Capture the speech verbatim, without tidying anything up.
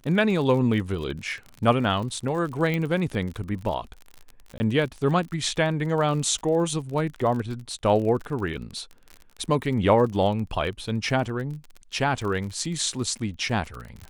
In many a lonely village, not an ounce nor a grain of anything could be bought, and yet there might be standing around scores of white-garmented, stalwart Koreans, smoking yard-long pipes and chattering, chattering, ceaselessly chattering,